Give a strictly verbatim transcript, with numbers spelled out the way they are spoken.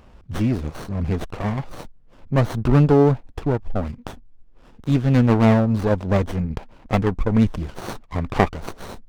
Jesus on his cross must dwindle to a point, even in the realms of legend under Prometheus on Caucasus.